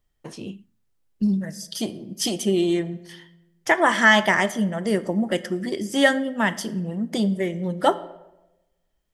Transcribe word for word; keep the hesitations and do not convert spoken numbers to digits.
chị. Nhưng mà chị chị thì chắc là hai cái thì nó đều có một cái thú vị riêng, nhưng mà chị muốn tìm về nguồn gốc.